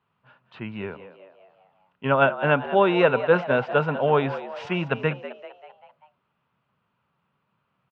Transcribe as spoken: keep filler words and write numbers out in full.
to you. You know, an employee at a business doesn't always see the big